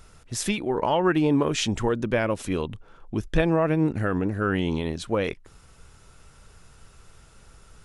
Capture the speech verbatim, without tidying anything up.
His feet were already in motion toward the battlefield, with Penrod and Herman hurrying in his wake.